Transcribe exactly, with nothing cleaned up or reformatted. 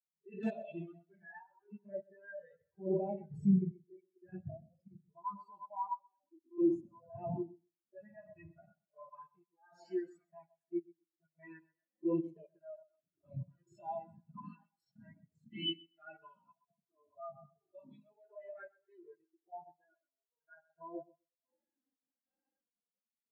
It does. You know, you're going to athlete right there, a quarterback, and see what you think of that. He's gone so far. He's really still healthy. Then they have an impact. So I think last year, Steve McMahon really stepped it up. Uh, inside, strength, speed, got it all. So, uh, but we know what they like to do. They just walk it down. That's all.